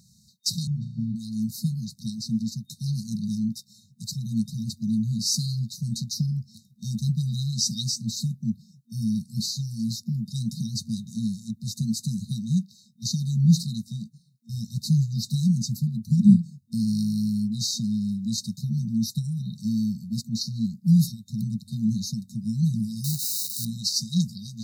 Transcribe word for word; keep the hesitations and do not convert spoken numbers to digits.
Tannenbaum Friedrichsplatz und diese tolle Advent, jeg tror, der er plads på den her sal toogtyve, og den blev lavet i seksten sytten, og så skulle Grand Carlsberg et bestemt sted hen, og så er der en nystrategi, og så justerer man selvfølgelig på det, hvis, hvis der kommer nogle store, hvis man siger, udefra kommende begivenheder, som corona, og i særlig grad,